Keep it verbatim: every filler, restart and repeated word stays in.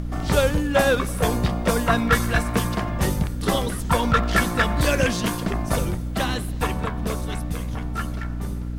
Je le sens que la mécanique plastique transforme les critères biologiques.